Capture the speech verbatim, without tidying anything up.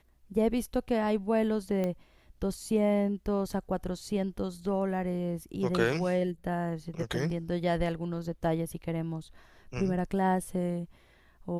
Ya he visto que hay vuelos de doscientos a cuatrocientos dólares, ida Ok, y vuelta, es- ok. dependiendo ya de algunos detalles si queremos Ujú. primera clase o